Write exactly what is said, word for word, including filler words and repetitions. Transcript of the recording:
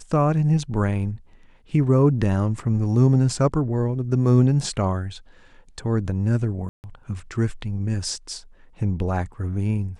thought in his brain, he rode down from the luminous upper world of the moon and stars toward the nether world of drifting mists and black ravines.